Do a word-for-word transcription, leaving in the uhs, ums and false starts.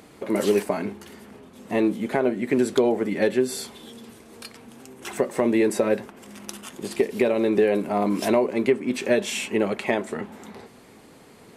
come out really fine. And you kind of you can just go over the edges fr from the inside. Just get get on in there and um and and give each edge, you know, a chamfer.